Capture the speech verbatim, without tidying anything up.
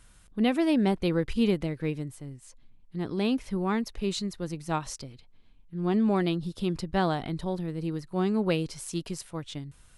Whenever they met, they repeated their grievances, and at length Huarn's patience was exhausted, and one morning he came to Bella and told her that he was going away to seek his fortune.